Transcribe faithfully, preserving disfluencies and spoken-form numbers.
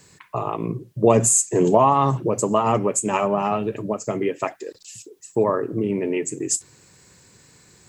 um, what's in law, what's allowed, what's not allowed, and what's going to be effective for meeting the needs of these.